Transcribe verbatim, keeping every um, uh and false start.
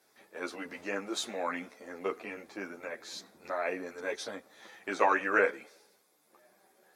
as we begin this morning and look into the next night and the next thing is, are you ready?